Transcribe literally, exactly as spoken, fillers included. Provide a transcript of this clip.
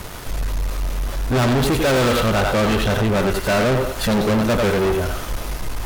La música de los oratorios arriba listados se encuentra perdida.